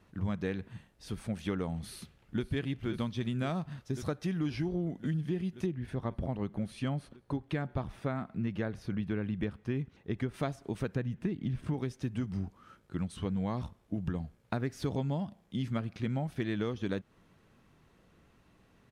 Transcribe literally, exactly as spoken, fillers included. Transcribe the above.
loin d'elle, se font violence. Le périple d'Angelina cessera-t-il le jour où une vérité lui fera prendre conscience qu'aucun parfum n'égale celui de la liberté et que face aux fatalités, il faut rester debout, que l'on soit noir ou blanc. Avec ce roman, Yves-Marie Clément fait l'éloge de la